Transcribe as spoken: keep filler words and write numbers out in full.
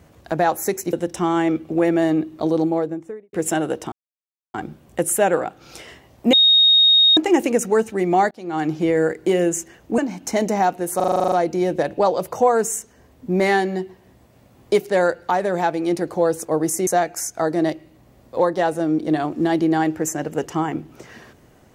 about sixty percent of the time, women a little more than thirty percent of the time, et cetera. Now, one thing I think is worth remarking on here is women tend to have this idea that, well, of course, men, if they're either having intercourse or receive sex, are going to orgasm, you know, ninety-nine percent of the time.